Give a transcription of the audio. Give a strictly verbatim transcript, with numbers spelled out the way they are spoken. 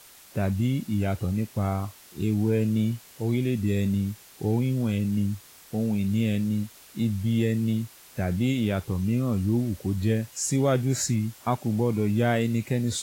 tàbí ìyàtọ̀ nípa ewu ẹni, orílẹ̀-èdè ẹni, oríwọ̀n ẹni, ohun ìní ẹni, ibi ẹni tàbí ìyàtọ̀ mìíràn yòówù kó jẹ́. Síwájú sí i, a kò gbọdọ̀ ya ẹnikẹ́ni